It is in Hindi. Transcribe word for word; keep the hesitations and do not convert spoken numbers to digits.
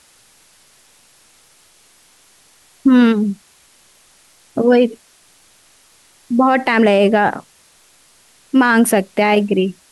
हम्म। वही। बहुत टाइम लगेगा। मांग सकते हैं, आई एग्री।